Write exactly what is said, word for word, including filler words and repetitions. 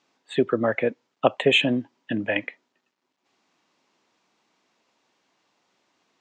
supermarket, optician, and bank.